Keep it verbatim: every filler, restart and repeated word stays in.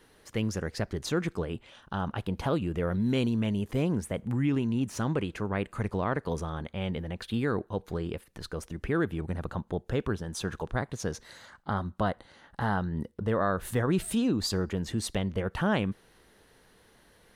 things that are accepted surgically, um, I can tell you there are many, many things that really need somebody to write critical articles on. And in the next year, hopefully, if this goes through peer review, we're going to have a couple of papers in surgical practices. Um, but um, there are very few surgeons who spend their time